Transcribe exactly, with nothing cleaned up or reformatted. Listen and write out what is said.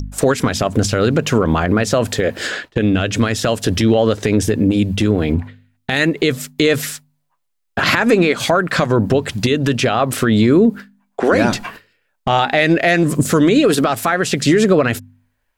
force myself necessarily, but to remind myself, to to nudge myself to do all the things that need doing. And if if having a hardcover book did the job for you, great. Yeah. Uh, and and for me, it was about five or six years ago when I